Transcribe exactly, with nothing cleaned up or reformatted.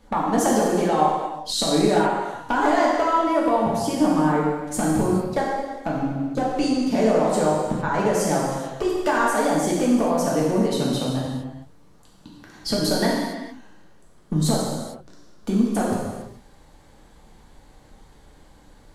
揼一聲就會跌落水㗎。但係咧，當呢一個牧師同埋神父一嗯一邊企喺度攞住個牌嘅時候，啲駕駛人士經過嘅時候，你估佢信唔信咧？信唔信咧？唔信。點就